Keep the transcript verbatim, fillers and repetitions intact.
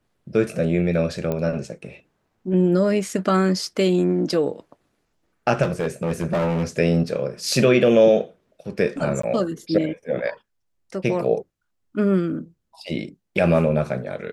ドイツの有名なお城なんでしたっけ？ノイスバンシュテイン城。あ、多分そうです。ノイスバーンステイン城。白色のコテ、あ、あそうの、城ですね。ですよね。ところ、結構、うん。いい山の中にある。